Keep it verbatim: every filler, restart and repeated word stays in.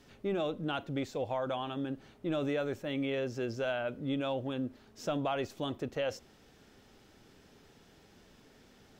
you know, not to be so hard on them. And, you know, the other thing is, is, uh, you know, when somebody's flunked a test,